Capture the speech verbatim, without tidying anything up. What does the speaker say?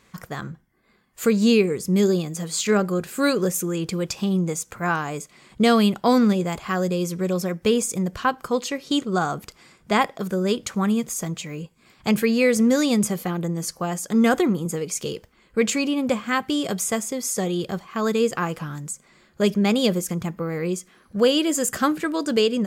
them. For years, millions have struggled fruitlessly to attain this prize, knowing only that Halliday's riddles are based in the pop culture he loved, that of the late twentieth century. And for years, millions have found in this quest another means of escape, retreating into happy, obsessive study of Halliday's icons. Like many of his contemporaries, Wade is as comfortable debating